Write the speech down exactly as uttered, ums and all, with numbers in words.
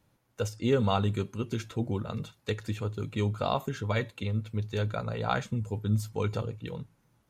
Das ehemalige Britisch-Togoland deckt sich heute geografisch weitgehend mit der ghanaischen Provinz Volta-Region.